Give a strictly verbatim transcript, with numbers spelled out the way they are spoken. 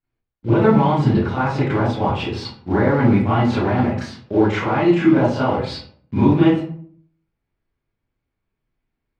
Whether moms into classic dress watches, rare and refined ceramics, or tried and true bestsellers, Movement